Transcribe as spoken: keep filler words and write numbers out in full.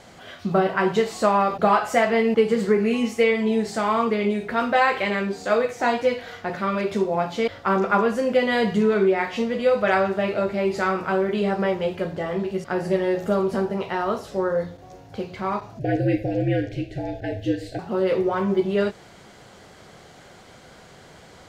But I just saw got seven, they just released their new song, their new comeback, and I'm so excited. I can't wait to watch it. Um, I wasn't gonna do a reaction video, but I was like, okay, so um, I already have my makeup done because I was gonna film something else for TikTok. By the way, follow me on TikTok. I've just uploaded one video.